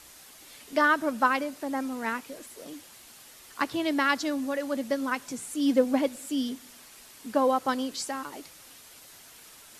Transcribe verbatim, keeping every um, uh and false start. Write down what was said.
God provided for them miraculously. I can't imagine what it would have been like to see the Red Sea go up on each side.